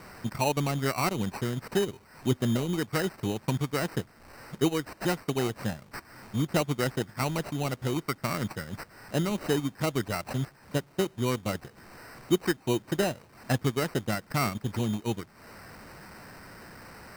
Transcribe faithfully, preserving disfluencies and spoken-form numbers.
and call them on your auto insurance too, with the Know Your Price tool from Progressive. It works just the way it sounds. You tell Progressive how much you want to pay for car insurance, and they'll show you coverage options that fit your budget. Get your quote today at Progressive dot com to join the over